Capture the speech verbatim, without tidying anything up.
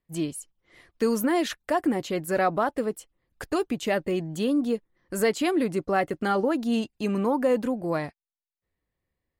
здесь. Ты узнаешь, как начать зарабатывать, кто печатает деньги, зачем люди платят налоги и многое другое.